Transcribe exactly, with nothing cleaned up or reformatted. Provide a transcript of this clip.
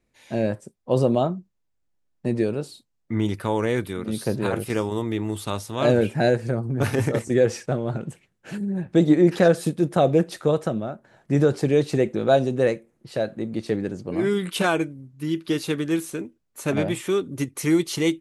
Evet. O zaman ne diyoruz? Milka Oreo diyoruz. Milka Her diyoruz. firavunun bir Musa'sı Evet, vardır. her firmanın bir Musa'sı gerçekten vardır. Peki Ülker sütlü tablet çikolata mı? Dido Trio çilekli mi? Bence direkt işaretleyip geçebiliriz bunu. Ülker deyip geçebilirsin. Sebebi Evet. şu, di- trio çilek